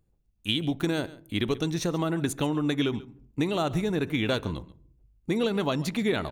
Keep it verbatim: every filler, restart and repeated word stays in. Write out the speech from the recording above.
ഈ ബുക്കിന് ഇരുപത്തഞ്ച് ശതമാനം ഡിസ്കൗണ്ട് ഉണ്ടെങ്കിലും നിങ്ങൾ അധിക നിരക്ക് ഈടാക്കുന്നു. നിങ്ങൾ എന്നെ വഞ്ചിക്കുകയാണോ?